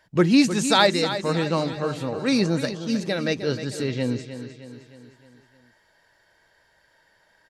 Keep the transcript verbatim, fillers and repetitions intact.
But he's but decided, he decided for his own personal reasons that he's going to make those decisions